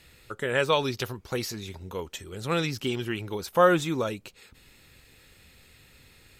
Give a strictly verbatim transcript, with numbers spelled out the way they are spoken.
It has all these different places you can go to. And it's one of these games where you can go as far as you like.